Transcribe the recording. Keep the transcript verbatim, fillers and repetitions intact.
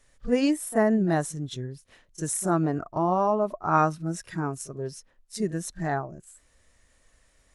Please send messengers to summon all of Ozma's counselors to this palace.